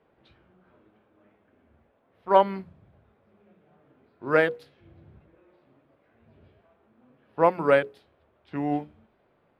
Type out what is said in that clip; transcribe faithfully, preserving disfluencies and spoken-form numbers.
from red from red to